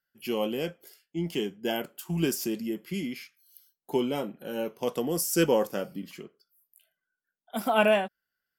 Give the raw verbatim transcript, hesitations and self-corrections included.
جالب این که در طول سری پیش کلن پاتامان سه بار تبدیل شد. آره